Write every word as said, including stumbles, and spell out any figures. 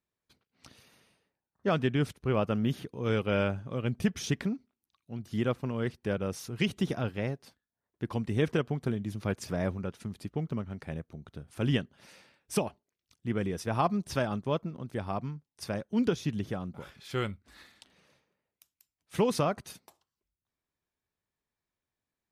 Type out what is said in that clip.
Ja, und ihr dürft privat an mich eure, euren Tipp schicken. Und jeder von euch, der das richtig errät, bekommt die Hälfte der Punkte, in diesem Fall zweihundertfünfzig Punkte. Man kann keine Punkte verlieren. So, lieber Elias, wir haben zwei Antworten und wir haben zwei unterschiedliche Antworten. Ach, schön. Flo sagt,